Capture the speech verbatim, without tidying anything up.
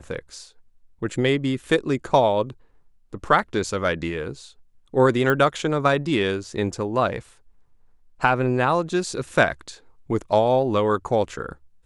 ethics, which may be fitly called the practice of ideas or the introduction of ideas into life, have an analogous effect with all lower culture.